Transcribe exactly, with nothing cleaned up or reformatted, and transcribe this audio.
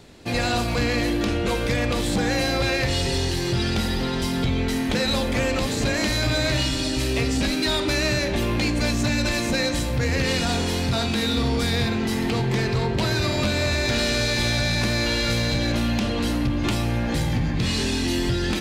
Lo que no se ve, de lo que no se ve, enséñame, mi fe se desespera, anhelo ver lo que no puedo ver.